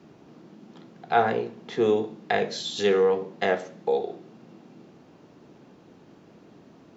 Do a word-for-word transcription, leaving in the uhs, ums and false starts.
I two X zero F O